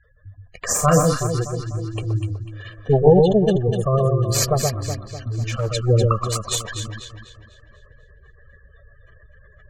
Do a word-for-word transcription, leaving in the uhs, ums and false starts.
Excitedly, they walked into the following discussion and tried to run across the street.